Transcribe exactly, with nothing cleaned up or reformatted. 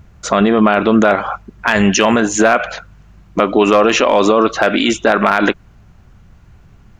رسانی به مردم در انجام ضبط و گزارش آزار و تبعیض در محل